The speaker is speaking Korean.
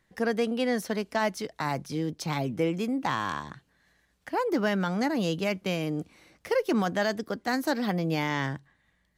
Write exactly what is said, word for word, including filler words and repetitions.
걸어댕기는 소리가 아주 아주 잘 들린다. 그런데 왜 막내랑 얘기할 땐 그렇게 못 알아듣고 딴소리를 하느냐.